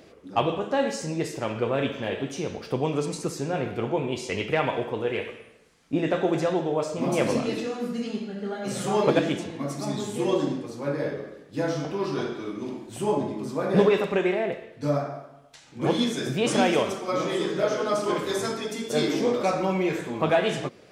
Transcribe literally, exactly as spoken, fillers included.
А вы пытались с инвестором говорить на эту тему, чтобы он разместил свинарник в другом месте, а не прямо около рек? Или такого диалога у вас с ним Максим не было? Если он сдвинет на километр. Зоны, Погодите. Максим Сергеевич, зоны не позволяют. Я же тоже это, ну, зоны не позволяют. Ну вы это проверяли? Да. Вот весь район. Даже у нас только эс эн тэ тэ. Четко одно место. Погодите.